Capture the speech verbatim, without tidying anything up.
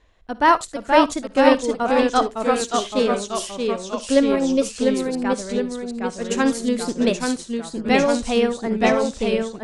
About the greater girdle of the upthrust shield, a glimmering mist was gathering, a translucent mist, very pale and very pale.